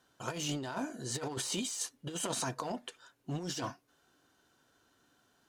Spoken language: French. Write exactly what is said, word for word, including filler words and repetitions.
Regina, zéro six, deux cent cinquante, Mougins.